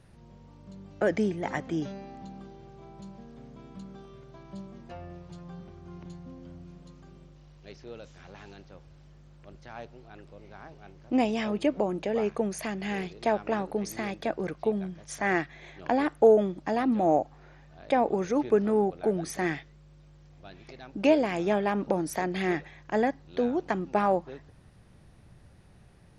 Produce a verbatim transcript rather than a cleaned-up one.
Ở đây là ở đây. Ngày giàu chấp bồn cho lấy cùng sàn hà, chào cào cùng xa chào ur cùng xa, ala ôn, ala mộ, chào uru bonu cùng xa. Ghé lại giàu lâm bồn sàn hà, ala tú tầm bao,